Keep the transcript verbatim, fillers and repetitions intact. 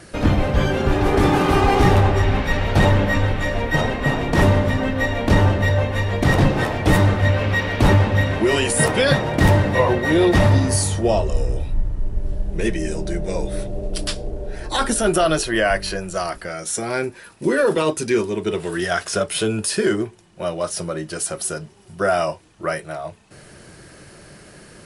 Will he spit or will he swallow? Maybe he'll do both. Aka-san's honest reactions, Aka-san. We're about to do a little bit of a reacception to, well, what somebody just have said, brow, right now.